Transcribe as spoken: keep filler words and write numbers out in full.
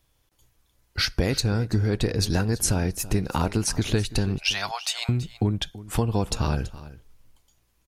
Später gehörte es lange Zeit den Adelsgeschlechtern Žerotín und von Rottal.